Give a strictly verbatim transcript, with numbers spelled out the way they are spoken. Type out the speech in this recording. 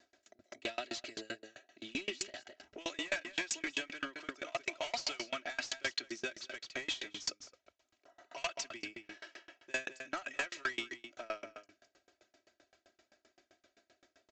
God is going to use that. Well, yeah, just let me jump in real quickly. I think also one aspect of these expectations ought to be that not every uh,